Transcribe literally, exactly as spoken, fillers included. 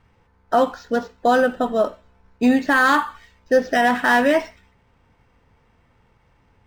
Oakes was born in Provo, Utah to Stella Harris.